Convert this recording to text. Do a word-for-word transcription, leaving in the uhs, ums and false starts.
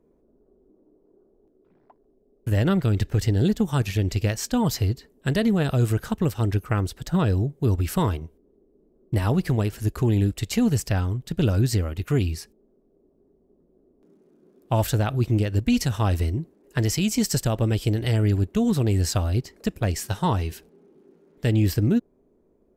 Then I'm going to put in a little hydrogen to get started, and anywhere over a couple of hundred grams per tile will be fine. Now we can wait for the cooling loop to chill this down to below zero degrees. After that we can get the beta hive in, and it's easiest to start by making an area with doors on either side to place the hive. Then use the move